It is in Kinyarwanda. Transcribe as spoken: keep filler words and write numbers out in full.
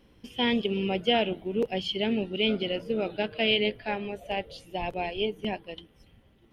Rusange mu majyaruguru ashyira mu burengerazuba bw'akarere ka Moshach zabaye zihagaritswe.